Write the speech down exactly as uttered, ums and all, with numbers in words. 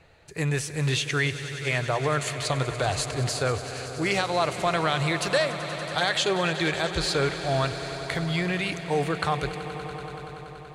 in this industry and uh, learn from some of the best. And so we have a lot of fun around here. Today, I actually want to do an episode on community over competition.